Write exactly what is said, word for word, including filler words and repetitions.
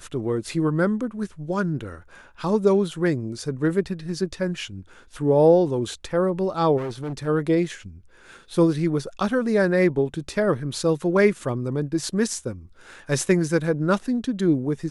Afterwards he remembered with wonder how those rings had riveted his attention through all those terrible hours of interrogation, so that he was utterly unable to tear himself away from them and dismiss them as things that had nothing to do with his